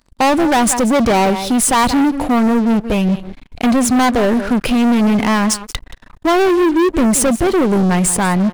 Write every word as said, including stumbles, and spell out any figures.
All the rest of the day he sat in a corner weeping, and his mother, who came in and asked, "Why are you weeping so bitterly, my son?"